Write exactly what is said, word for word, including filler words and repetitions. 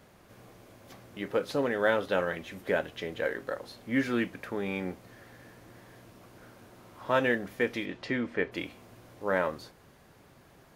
you put so many rounds downrange, you've got to change out your barrels. Usually between one hundred fifty to two hundred fifty rounds